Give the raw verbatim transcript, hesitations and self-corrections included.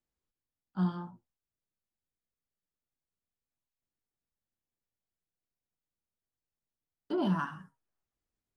啊，对啊，